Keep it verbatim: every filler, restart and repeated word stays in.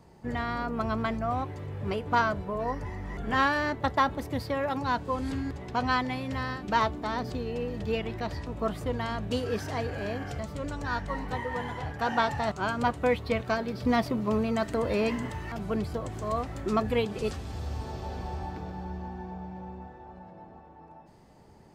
Na mga manok, may pabo. Na patapos ko sir ang akong panganay na bata, si Jerica, kurso na B S I S. So nang akong kaduwa na kabata, uh, ma first year college na subong ni na tuig. Bunso ko, mag grade eight.